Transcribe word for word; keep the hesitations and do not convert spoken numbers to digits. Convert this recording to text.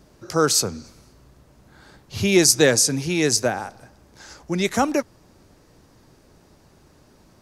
person. He is this and he is that. When you come to